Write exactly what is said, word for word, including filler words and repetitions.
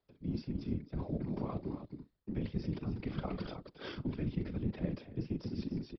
Wie sind Sie erhoben worden? Welches Land gefragt hat und welche Qualität besitzen Sie?